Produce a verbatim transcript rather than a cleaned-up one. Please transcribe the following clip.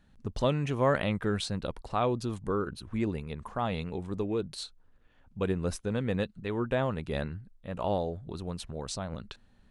The plunge of our anchor sent up clouds of birds wheeling and crying over the woods, but in less than a minute they were down again, and all was once more silent.